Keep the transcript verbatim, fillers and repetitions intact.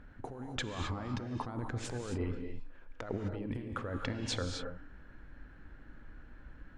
According to a high democratic authority, that would be an incorrect answer.